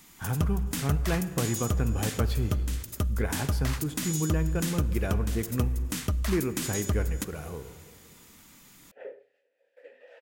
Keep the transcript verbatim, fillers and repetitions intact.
हाम्रो फ्रन्टलाइन परिवर्तन भएपछि ग्राहक सन्तुष्टि मूल्याङ्कनमा गिरावट देख्नु निरुत्साहित गर्ने कुरा हो।